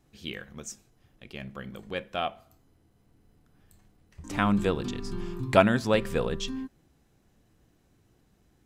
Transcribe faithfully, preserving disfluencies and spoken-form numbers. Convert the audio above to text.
here. Let's, again, bring the width up. Town villages. Gunners Lake Village.